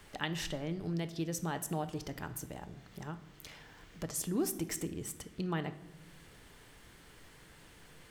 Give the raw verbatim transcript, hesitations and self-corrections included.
anstellen, um nicht jedes Mal als Nordlicht erkannt zu werden. Ja? Aber das Lustigste ist, in meiner